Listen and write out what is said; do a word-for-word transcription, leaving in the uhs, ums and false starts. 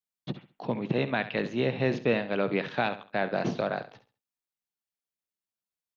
کمیته مرکزی حزب انقلابی خلق در دست دارد.